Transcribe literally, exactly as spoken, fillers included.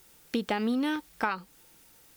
Vitamina K.